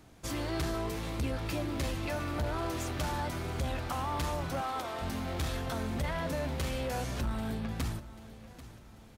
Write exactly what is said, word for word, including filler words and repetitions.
You can make your moves, but they're all wrong. I'll never be your pawn.